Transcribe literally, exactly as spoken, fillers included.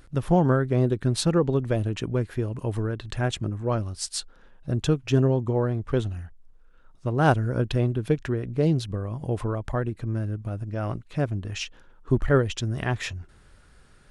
The former gained a considerable advantage at Wakefield over a detachment of Royalists, and took General Goring prisoner. The latter obtained a victory at Gainsborough over a party commanded by the gallant Cavendish, who perished in the action.